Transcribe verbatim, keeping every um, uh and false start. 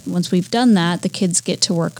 Once we've done that, the kids get to work